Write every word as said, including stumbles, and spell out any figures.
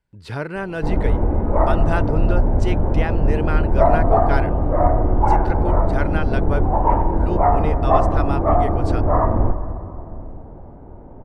झरना नजिकै अन्धाधुन्ध check dam निर्माण गर्नाको कारण चित्रकोट झरना लगभग लोप हुने अवस्थामा पुगेको छ।